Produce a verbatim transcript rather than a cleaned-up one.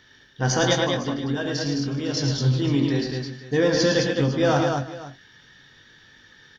Las áreas particulares incluidas en sus límites deben ser expropiadas